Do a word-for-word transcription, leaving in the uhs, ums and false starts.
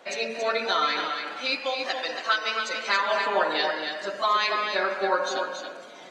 nineteen forty-nine, people have been coming to California to find their fortune.